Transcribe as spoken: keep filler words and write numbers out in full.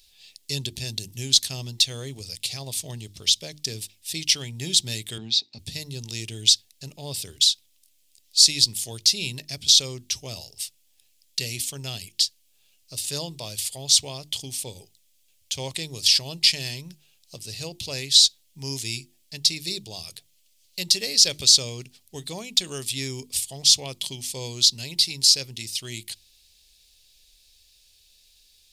Independent news commentary with a California perspective featuring newsmakers, opinion leaders, and authors. Season fourteen, Episode twelve, Day for Night, a film by Francois Truffaut, talking with Sean Chang of the Hill Place movie and T V blog. In today's episode, we're going to review Francois Truffaut's nineteen seventy-three